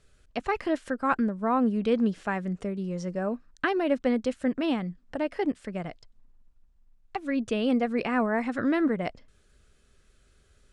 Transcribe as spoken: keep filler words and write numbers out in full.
If I could have forgotten the wrong you did me five and thirty years ago, I might have been a different man, but I couldn't forget it. Every day and every hour I have remembered it.